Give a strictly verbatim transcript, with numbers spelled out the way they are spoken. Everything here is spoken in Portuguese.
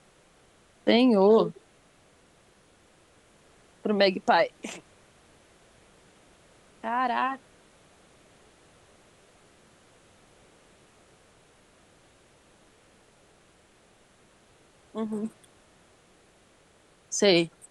Senhor. Pro Magpie. Caraca. Uhum. Sei.